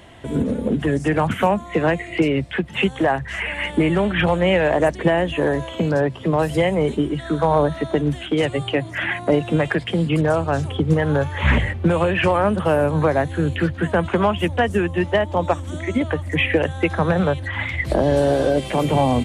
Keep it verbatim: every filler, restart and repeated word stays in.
de, de l'enfance. C'est vrai que c'est tout de suite la, les longues journées à la plage qui me, qui me reviennent et, et souvent ouais, cette amitié avec, avec ma copine du Nord qui venait me, me rejoindre. Voilà, tout, tout, tout simplement. J'ai pas de, de date en particulier parce que je suis restée quand même euh, pendant,